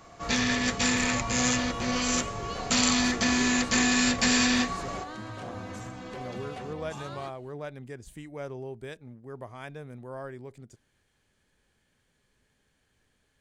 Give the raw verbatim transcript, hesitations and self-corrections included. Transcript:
we're, we're letting him uh, we're letting him get his feet wet a little bit, and we're behind him, and we're already looking at the